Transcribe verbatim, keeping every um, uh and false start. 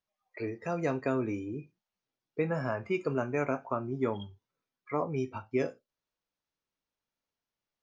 หรือข้าวยำเกาหลีเป็นอาหารที่กำลังได้รับความนิยมเพราะมีผักเยอะ